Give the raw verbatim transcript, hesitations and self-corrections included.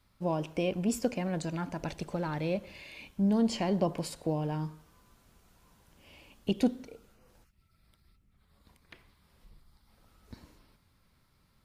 A volte, visto che è una giornata particolare, non c'è il dopo scuola e tu